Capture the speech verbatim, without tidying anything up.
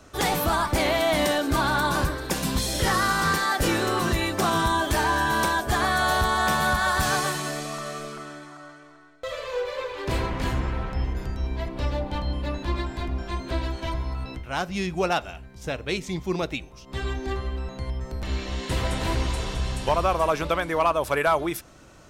Ràdio Igualada, serveis informatius. Bona tarda, l'Ajuntament d'Igualada oferirà wifi